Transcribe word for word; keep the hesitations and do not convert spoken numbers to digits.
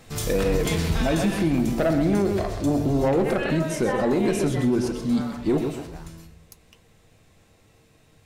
É, mas enfim, pra mim, o, a outra pizza, além dessas duas que eu